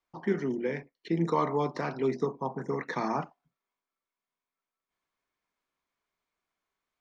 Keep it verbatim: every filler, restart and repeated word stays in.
Stopio rywle cyn gorfod dadlwytho popeth o'r car.